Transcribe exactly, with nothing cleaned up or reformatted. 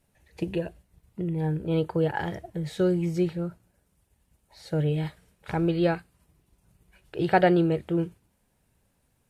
tiga yang ini ku ya so easy ho. Sorry ya. Familia. Ikada ni metu.